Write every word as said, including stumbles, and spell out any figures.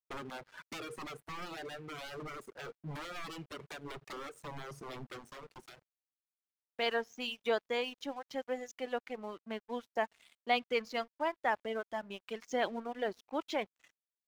pero se le estaba ganando algo, no era importar lo que es, sino su intención quizás. Pero sí, yo te he dicho muchas veces que lo que me gusta, la intención cuenta, pero también que el uno lo escuche.